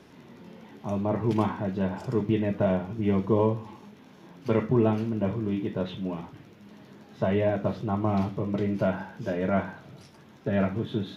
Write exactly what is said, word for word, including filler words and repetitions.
almarhumah Hajah Rubineta Wiyogo berpulang mendahului kita semua. Saya atas nama pemerintah daerah daerah khusus